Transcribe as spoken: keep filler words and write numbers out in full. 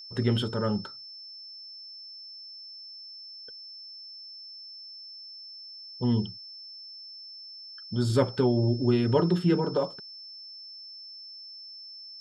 جيم شطرنج. امم بالظبط. و- وبرضه في برضه اكتر